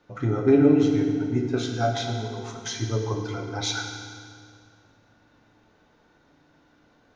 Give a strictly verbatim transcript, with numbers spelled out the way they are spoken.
A la primavera, els vietnamites llancen una ofensiva contra Nga San.